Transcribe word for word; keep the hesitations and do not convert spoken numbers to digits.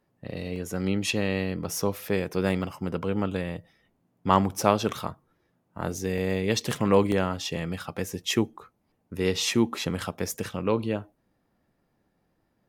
יזמים שבסוף, אתה יודע, אם אנחנו מדברים על מה המוצר שלך, אז יש טכנולוגיה שמחפשת שוק, ויש שוק שמחפש טכנולוגיה,